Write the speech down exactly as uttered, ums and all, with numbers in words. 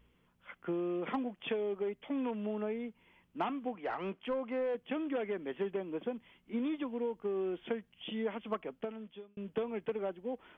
그 한국 측의 통로문의 남북 양쪽에 정교하게 매설된 것은 인위적으로 그 설치할 수밖에 없다는 점 등을 들어가지고